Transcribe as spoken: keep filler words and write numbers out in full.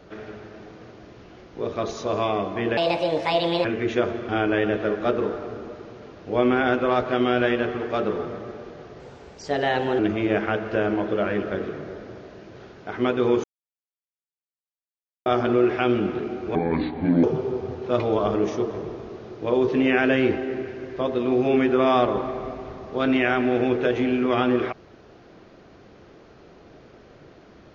وخصها بليلة خير من ألف شهر ما ليلة القدر وما أدراك ما ليلة القدر سلام هي حتى مطلع الفجر. أحمده أهل الحمد وأشكره فهو أهل الشكر، وأثني عليه فضله مدرار ونعمه تجل عن الحق.